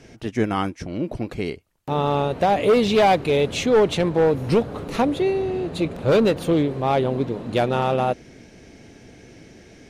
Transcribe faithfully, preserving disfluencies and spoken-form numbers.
대주난 중콩케 다 아시아계 추호 첨보 룩 탐지 즉 헌의 소위 마 연구도 야나라